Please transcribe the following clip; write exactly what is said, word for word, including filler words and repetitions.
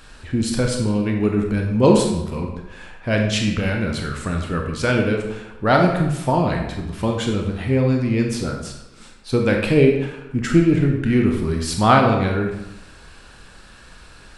whose testimony would have been most invoked had she been, as her friend's representative, rather confined to the function of inhaling the incense, so that Kate, who treated her beautifully, smiling at her,